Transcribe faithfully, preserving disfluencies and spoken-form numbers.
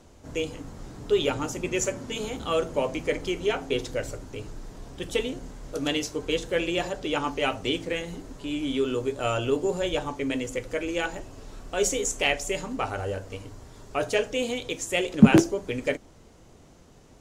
सकते हैं, तो यहाँ से भी दे सकते हैं और कॉपी करके भी आप पेस्ट कर सकते हैं। तो चलिए, और मैंने इसको पेस्ट कर लिया है। तो यहाँ पे आप देख रहे हैं कि ये लोगो लोगो है, यहाँ पे मैंने सेट कर लिया है। और इसे स्कैप से हम बाहर आ जाते हैं और चलते हैं एक्सेल इनवॉइस को प्रिंट कर